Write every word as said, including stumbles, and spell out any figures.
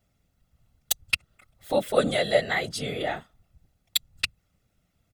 Fofonye le Nigeria.